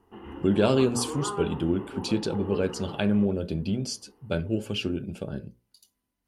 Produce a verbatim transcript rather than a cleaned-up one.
Bulgariens Fußballidol quittierte aber bereits nach einem Monat den Dienst beim hochverschuldeten Verein.